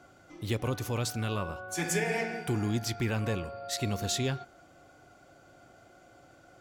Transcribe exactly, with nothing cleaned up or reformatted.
Για πρώτη φορά στην Ελλάδα. Τσετζέ! Του Λουίτζι Πιραντέλο. Σκηνοθεσία